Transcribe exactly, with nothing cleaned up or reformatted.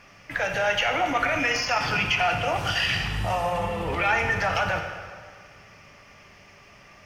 გადააჭარო, მაგრამ ეს სახლი ჩადო. რაიმე დაყადა